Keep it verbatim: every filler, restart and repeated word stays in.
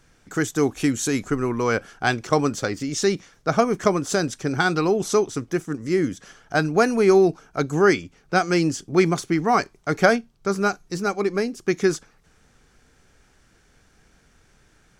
Chris Dill, Q C, criminal lawyer and commentator. You see, the Home of Common Sense can handle all sorts of different views. And when we all agree, that means we must be right. OK? Doesn't that, isn't that what it means? Because